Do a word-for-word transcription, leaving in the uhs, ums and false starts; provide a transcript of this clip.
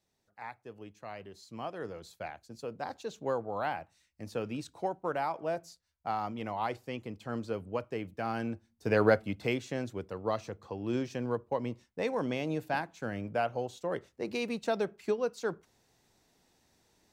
actively try to smother those facts. And so that's just where we're at. And so these corporate outlets, um, you know, I think in terms of what they've done to their reputations with the Russia collusion report, I mean, they were manufacturing that whole story. They gave each other Pulitzer